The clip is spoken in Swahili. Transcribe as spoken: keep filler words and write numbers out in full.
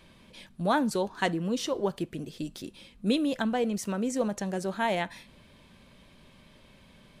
mwanzo hadi mwisho wa kipindi hiki. Mimi ambaye ni msimamizi wa matangazo haya